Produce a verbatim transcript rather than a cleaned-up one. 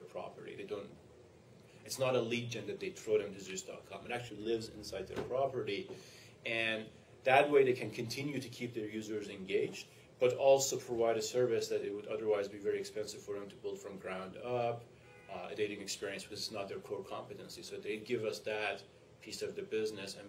property. They don't. It's not a lead gen that they throw them to Zeus dot com. It actually lives inside their property, and that way they can continue to keep their users engaged, but also provide a service that it would otherwise be very expensive for them to build from ground up, uh, a dating experience, because it's not their core competency. So they give us that piece of the business, and